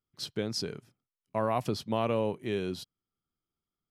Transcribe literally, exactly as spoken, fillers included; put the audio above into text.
expensive. Our office motto is